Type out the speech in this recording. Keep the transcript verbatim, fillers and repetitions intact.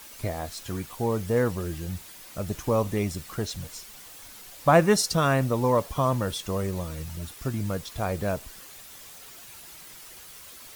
cast to record their version of the twelve Days of Christmas. By this time, the Laura Palmer storyline was pretty much tied up.